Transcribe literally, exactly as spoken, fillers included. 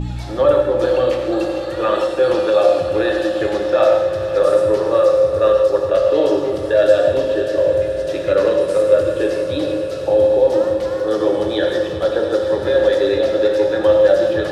Non è un problema cu transferul de la București și Cemânțar, dar are problema transportatorul de a le aduce sau cei care au luat să le aduce din Hong Kong în România. Deci această problemă e legată de problema de a aduce